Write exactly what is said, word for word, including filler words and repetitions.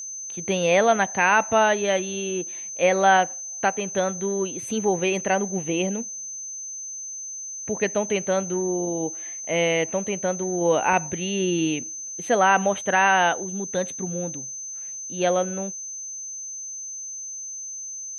Que tem ela na capa e aí ela tá tentando se envolver, entrar no governo, porque estão tentando estão tentando abrir, sei lá, mostrar os mutantes pro mundo. E ela não